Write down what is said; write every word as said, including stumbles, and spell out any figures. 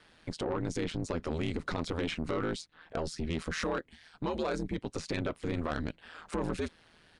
Thanks to organizations like the League of Conservation Voters, L C V for short, mobilizing people to stand up for the environment. For over fifty